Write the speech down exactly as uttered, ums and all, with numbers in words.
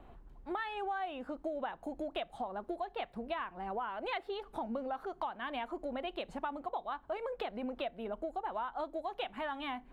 ไม่เว้ยคือกูแบบคือกูเก็บของแล้วกูก็เก็บทุกอย่างแล้วว่ะเนี่ยที่ของมึงแล้วคือก่อนหน้านี้คือกูไม่ได้เก็บใช่ปะมึงก็บอกว่าเอ้ยมึงเก็บดีมึงเก็บดีแล้วกูก็แบบว่าเออกูก็เก็บให้แล้วไง